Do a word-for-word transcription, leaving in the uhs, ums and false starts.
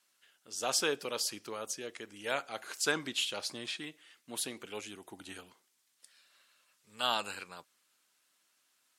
Zase je to raz situácia, kedy ja, ak chcem byť šťastnejší, musím priložiť ruku k dielu. Nádherná.